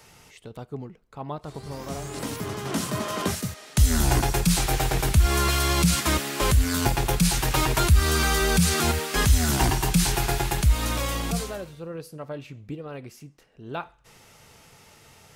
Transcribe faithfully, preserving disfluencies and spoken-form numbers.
İşte takımul. Kamata ko provare. Salutare tuturor, sunt Rafael și bine m-am regăsit la